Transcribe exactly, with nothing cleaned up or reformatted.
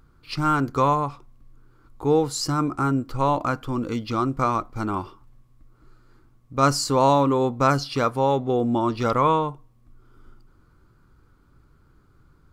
چندگاه گفت سمعا طاعتون ای جان پناه. بس سوال و بس جواب و ماجرا،